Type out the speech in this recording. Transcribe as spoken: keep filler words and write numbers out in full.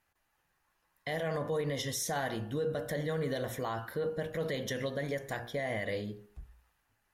Erano poi necessari due battaglioni della Flak per proteggerlo dagli attacchi aerei.